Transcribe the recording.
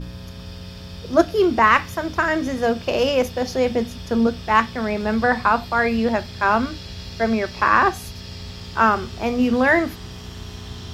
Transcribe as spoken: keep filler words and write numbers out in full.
Looking back sometimes is okay, especially if it's to look back and remember how far you have come from your past. Um, and you learn